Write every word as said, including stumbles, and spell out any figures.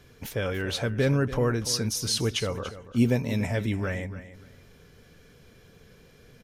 failures have been reported since the switchover, even in heavy rain.